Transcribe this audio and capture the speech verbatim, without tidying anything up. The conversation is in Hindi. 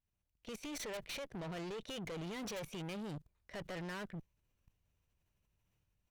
किसी सुरक्षित मोहल्ले की गलियां जैसी नहीं, खतरनाक